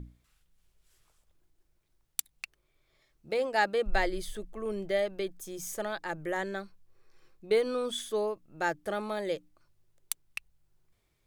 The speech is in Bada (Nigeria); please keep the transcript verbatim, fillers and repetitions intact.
Benga be bali sukulu ndai beti sran ablana, be nu so ba tranmanlɛ.